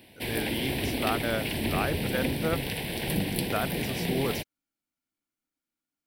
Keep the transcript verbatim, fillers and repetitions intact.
eine lebenslange Bleibrente. Dann ist es so, es